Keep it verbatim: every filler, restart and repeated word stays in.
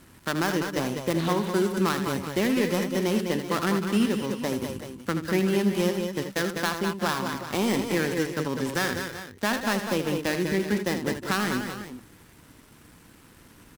For Mother's Day, then Whole Foods Market. They're your destination for unbeatable savings. From premium gifts to show-stopping flowers and irresistible desserts. Start by saving thirty-three percent with Prime.